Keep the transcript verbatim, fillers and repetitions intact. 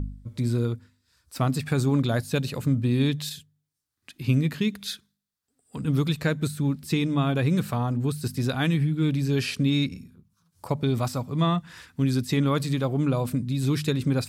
diese zwanzig Personen gleichzeitig auf dem Bild hingekriegt. Und in Wirklichkeit bist du zehnmal dahin gefahren, wusstest, diese eine Hügel, diese Schneekoppel, was auch immer, und diese zehn Leute, die da rumlaufen, die, so stelle ich mir das